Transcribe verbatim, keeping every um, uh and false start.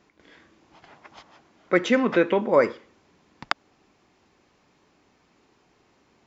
почему ты тупой